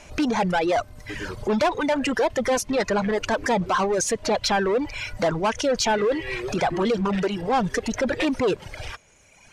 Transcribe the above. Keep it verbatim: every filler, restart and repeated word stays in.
pilihan raya. Undang-undang juga tegasnya telah menetapkan bahawa setiap calon dan wakil calon tidak boleh memberi wang ketika berkempen.